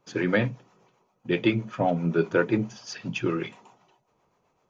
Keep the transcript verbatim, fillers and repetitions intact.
remains dating from the thirteenth century.